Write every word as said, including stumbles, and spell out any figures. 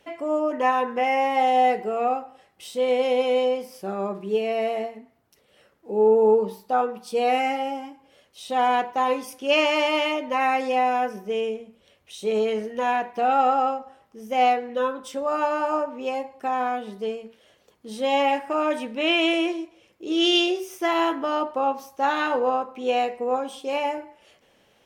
Kuda mego przy sobie. Ustąpcie szatańskie najazdy, przyzna to ze mną człowiek każdy, że choćby i samo powstało piekło się,